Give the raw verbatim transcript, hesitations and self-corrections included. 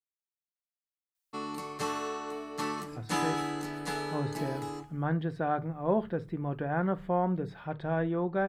Aus der, manche sagen auch, dass die moderne Form des Hatha Yoga